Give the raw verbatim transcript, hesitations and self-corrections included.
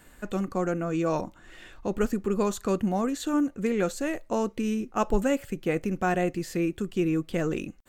τον κορονοϊό. Ο Πρωθυπουργός Σκοτ Μόρισον δήλωσε ότι αποδέχθηκε την παραίτηση του κυρίου Κέλλη.